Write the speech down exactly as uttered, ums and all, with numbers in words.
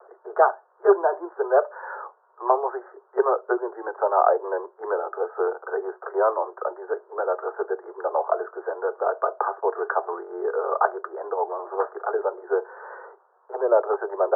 egal, irgendein Dienst im Web. Man muss sich immer irgendwie mit seiner eigenen E-Mail-Adresse registrieren und an dieser E-Mail-Adresse wird eben dann auch alles gesendet, bei, bei Passwort Recovery, äh, A G B-Änderungen und sowas geht alles an diese E-Mail-Adresse, die man